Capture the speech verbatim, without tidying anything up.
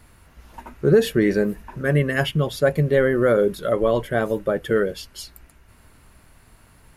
For this reason, many national secondary roads are well traveled by tourists.